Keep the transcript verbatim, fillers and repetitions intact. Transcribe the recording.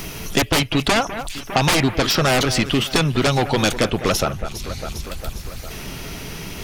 Epaituta, hamairu pertsona erre zituzten Durangoko merkatu plazan.